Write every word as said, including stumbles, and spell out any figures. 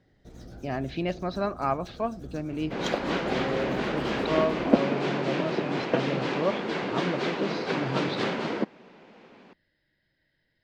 يعني في ناس مثلا اعرفها بتعمل ايه، الفطار او لو مثلا مستعجله تروح عامله بطاطس مهروسه،